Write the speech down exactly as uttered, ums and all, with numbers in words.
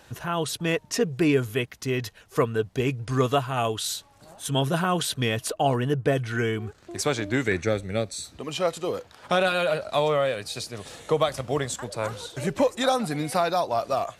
housemate to be evicted from the Big Brother house. Some of the housemates are in the bedroom. Especially duvet drives me nuts. Don't want to show how to do it? Oh, no, no, no. Oh, all right, it's just, it'll go back to boarding school times. If you put your hands in inside out like that,